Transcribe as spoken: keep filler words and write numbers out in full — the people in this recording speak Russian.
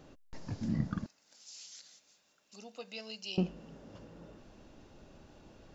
группа белый день